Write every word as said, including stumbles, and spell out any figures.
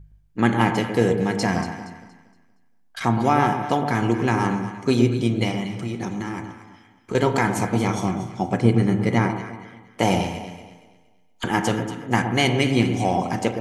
มันอาจจะเกิดมาจากคำว่าต้องการลุกลามเพื่อยึดดินแดนเพื่อยึดอำนาจเพื่อต้องการทรัพยากรของประเทศนั้นๆก็ได้แต่มันอาจจะหนักแน่นไม่เพียงพออาจจะ